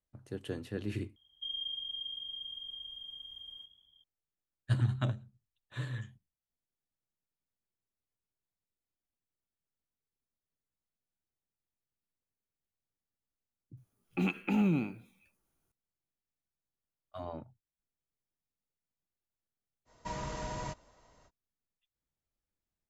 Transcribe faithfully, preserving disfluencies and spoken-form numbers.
就准确率。哦，